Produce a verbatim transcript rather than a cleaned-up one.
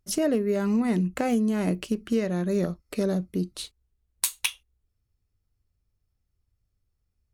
acel i wi angwen ka inyayo ki pyeraryo kelo abic.